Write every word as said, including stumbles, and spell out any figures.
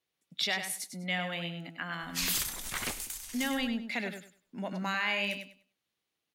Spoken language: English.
just knowing, um, knowing kind of what my